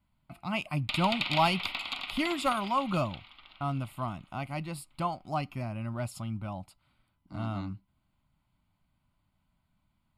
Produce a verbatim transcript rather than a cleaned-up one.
I, I don't like... Here's our logo on the front. Like, I just don't like that in a wrestling belt. Mm-hmm. Um,